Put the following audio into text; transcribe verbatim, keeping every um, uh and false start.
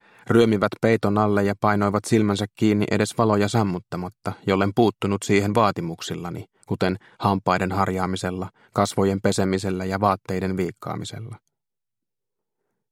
Ryömivät peiton alle ja painoivat silmänsä kiinni edes valoja sammuttamatta, jollen puuttunut siihen vaatimuksillani, kuten hampaiden harjaamisella, kasvojen pesemisellä ja vaatteiden viikkaamisella.